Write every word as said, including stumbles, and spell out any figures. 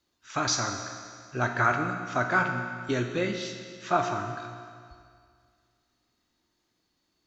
fa sang, la carn fa carn i el peix fa fang.